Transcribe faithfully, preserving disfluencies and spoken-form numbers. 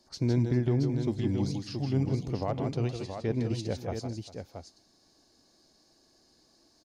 Erwachsenenbildung sowie Musikschulen und Privatunterricht werden nicht erfasst.